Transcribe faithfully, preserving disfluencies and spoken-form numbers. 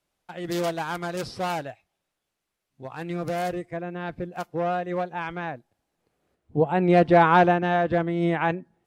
والعمل الصالح، وأن يبارك لنا في الأقوال والأعمال، وأن يجعلنا جميعا